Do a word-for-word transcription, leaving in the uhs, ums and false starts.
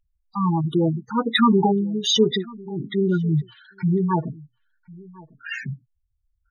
哦，对，他的唱功是这样，真的是很厉害的，很厉害的，是。